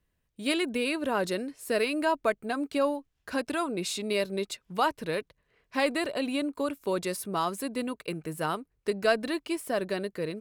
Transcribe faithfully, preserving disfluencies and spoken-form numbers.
ییٚلہِ دیو راجن سرینگا پٹم کٮ۪و خطرو نِشہِ نیرنٕچ وتھ رٔٹ، حیدر علین کوٚر فوجس معاوضہٕ دِنُک انتظام تہٕ غدرٕ کہِ سرغنہٕ کٔرِن۔